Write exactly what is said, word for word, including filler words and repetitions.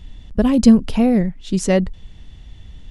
"But I don't care," she said.